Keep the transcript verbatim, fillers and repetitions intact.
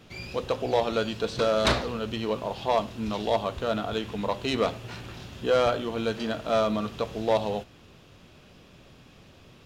واتقوا الله الذي تساءلون به والأرحام إن الله كان عليكم رقيبا يا أيها الذين آمنوا اتقوا الله